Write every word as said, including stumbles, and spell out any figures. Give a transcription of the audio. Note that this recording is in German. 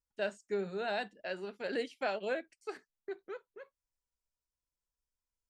das gehört. Also völlig verrückt.